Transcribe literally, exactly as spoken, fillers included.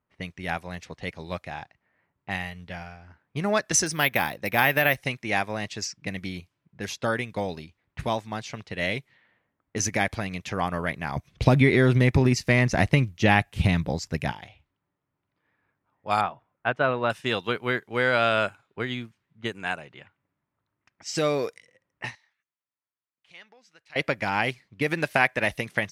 think the Avalanche will take a look at. And uh, you know what? This is my guy. The guy that I think the Avalanche is going to be their starting goalie twelve months from today is a guy playing in Toronto right now. Plug your ears, Maple Leafs fans. I think Jack Campbell's the guy. Wow. That's out of left field. Where, where, where, uh, where are you getting that idea? So Campbell's the type of guy, given the fact that I think Francisco